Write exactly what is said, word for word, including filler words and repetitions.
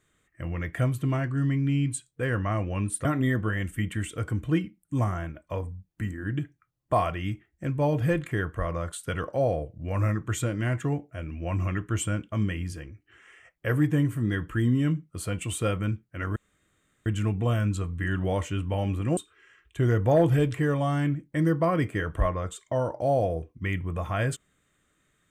And when it comes to my grooming needs, they are my one-stop. Mountaineer brand features a complete line of beard, body, and bald head care products that are all one hundred percent natural and one hundred percent amazing. Everything from their premium Essential seven and original blends of beard washes, balms, and oils to their bald head care line and their body care products are all made with the highest